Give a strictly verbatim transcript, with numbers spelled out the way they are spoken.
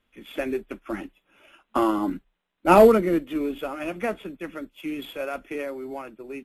send it to print. Um, now what I'm going to do is, um, and I've got some different cues set up here. We want to delete